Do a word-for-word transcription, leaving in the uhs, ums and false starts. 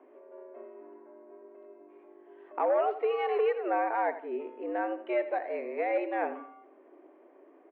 Awalos tingin lirna aki inangketa egay nang